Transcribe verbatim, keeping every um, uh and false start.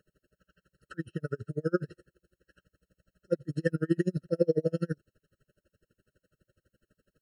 preaching of His Word. Let's begin reading. Follow along